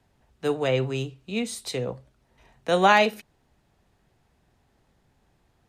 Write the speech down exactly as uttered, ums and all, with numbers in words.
the way we used to. The life